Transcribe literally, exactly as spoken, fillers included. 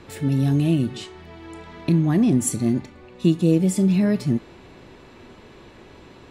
from a young age. In one incident, he gave his inheritance